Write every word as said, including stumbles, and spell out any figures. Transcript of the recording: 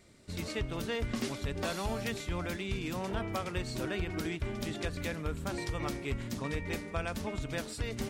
Si c'est osé, on s'est allongé sur le lit, on a parlé soleil et pluie, jusqu'à ce qu'elle me fasse remarquer qu'on n'était pas là pour se bercer,